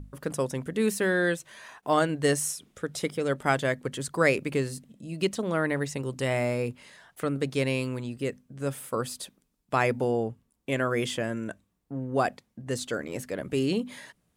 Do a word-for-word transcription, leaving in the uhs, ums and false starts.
of consulting producers on this particular project, which is great because you get to learn every single day from the beginning when you get the first Bible iteration what this journey is going to be.